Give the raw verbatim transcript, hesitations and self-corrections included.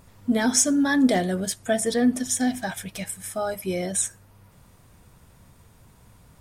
Nelson Mandela was President of South Africa for five years.